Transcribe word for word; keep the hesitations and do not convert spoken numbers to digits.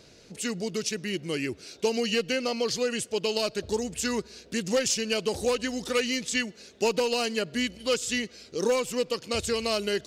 будучи бідною. Тому єдина можливість подолати корупцію – підвищення доходів українців, подолання бідності, розвиток національної економіки.